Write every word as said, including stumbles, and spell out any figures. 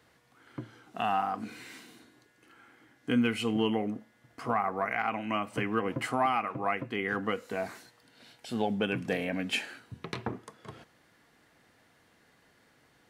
Um, then there's a little pry right. I don't know if they really tried it right there, but uh, it's a little bit of damage.